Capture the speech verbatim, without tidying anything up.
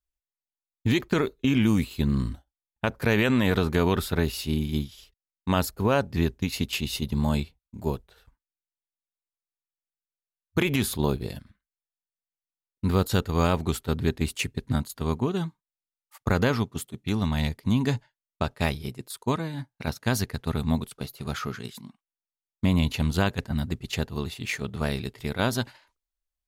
Виктор Илюхин. Откровенный разговор с Россией. Москва, две тысячи седьмой год. Предисловие. двадцатого августа две тысячи пятнадцатого года в продажу поступила моя книга «Пока едет скорая. Рассказы, которые могут спасти вашу жизнь». Менее чем за год она допечатывалась еще два или три раза,